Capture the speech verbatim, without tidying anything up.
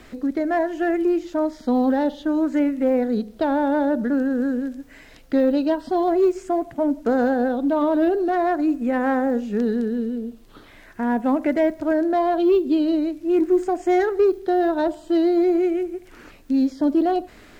Écoutez ma jolie chanson, la chose est véritable, que les garçons y sont trompeurs dans le mariage. Avant que d'être mariés, ils vous sont serviteurs assez. Ils sont dilects